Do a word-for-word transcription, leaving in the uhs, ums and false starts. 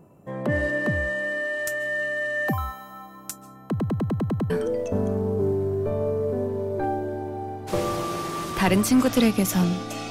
다른 친구들에게선